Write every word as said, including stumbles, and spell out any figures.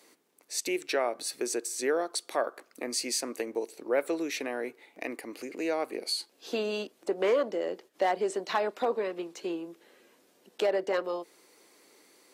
Steve Jobs visits Xerox PARC and sees something both revolutionary and completely obvious. He demanded that his entire programming team get a demo.